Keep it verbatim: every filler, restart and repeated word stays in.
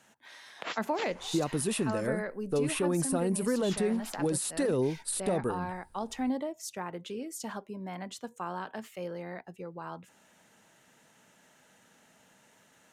our forage. The opposition However, there, though showing signs of relenting, was still stubborn. There are alternative strategies to help you manage the fallout of failure of your wild